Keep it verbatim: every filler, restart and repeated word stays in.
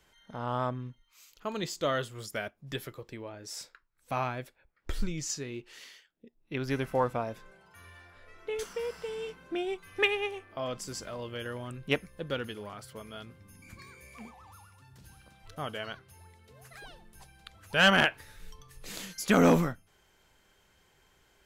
Um, how many stars was that difficulty-wise? Five. Please say. It was either four or five. Oh, it's this elevator one? Yep. It better be the last one then. Oh, damn it. Damn it! Start over!